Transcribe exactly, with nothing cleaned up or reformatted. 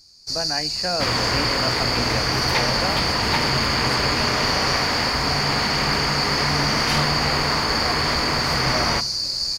Benaixa al si d'una família burgesa.